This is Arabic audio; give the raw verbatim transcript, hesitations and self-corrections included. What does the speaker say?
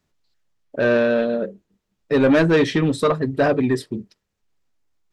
آه إلى ماذا يشير مصطلح الذهب الأسود؟